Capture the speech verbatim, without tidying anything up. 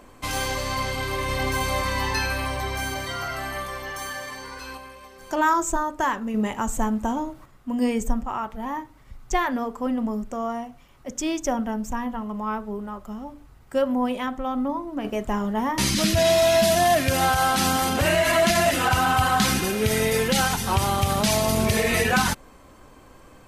กล่าวสาวตามีแม่อาสามเต้ามึงเงยสัมผัสระจ้าโนคุยหนุ่มตัวจีจอนรำไส้รังละมอยบุญนก็เกิดมวยอัปลอนุ่งไม่แก่เต่าระมึงเงยระเงยระมึงเงยระ